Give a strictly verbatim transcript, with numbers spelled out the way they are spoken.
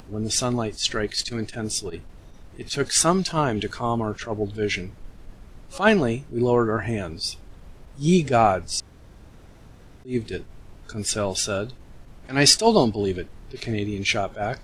when the sunlight strikes too intensely. It took some time to calm our troubled vision. Finally, we lowered our hands. Ye gods! Believed it, Conseil said. And I still don't believe it, the Canadian shot back.